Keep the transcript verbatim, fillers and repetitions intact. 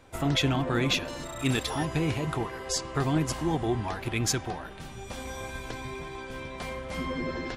Function operation in the Taipei headquarters provides global marketing support.